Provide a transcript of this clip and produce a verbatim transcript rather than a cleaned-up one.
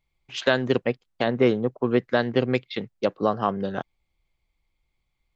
güçlendirmek, kendi elini kuvvetlendirmek için yapılan hamleler.